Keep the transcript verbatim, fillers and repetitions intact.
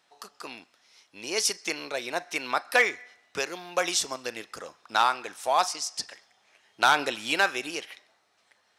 நேசித்தின்ற இனத்தின் மக்கள் பெரும்பழி சுமந்து நிற்கிறோம். நாங்கள் பாசிஸ்டுகள், நாங்கள் இன வெறியர்கள்.